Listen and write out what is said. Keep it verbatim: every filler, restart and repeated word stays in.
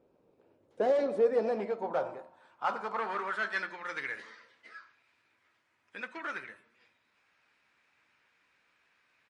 தயவு செய்து என்ன நிக்க கூப்பிடாதுங்க. அதுக்கப்புறம் ஒரு வருஷம் என்ன கூப்பிடுறது கிடையாது, என்ன கூப்பிடுறது கிடையாது.